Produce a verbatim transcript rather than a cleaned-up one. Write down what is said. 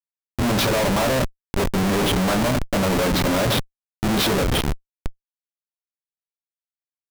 Començarà la mare la primera setmana en el Baix de Naix i viceversa.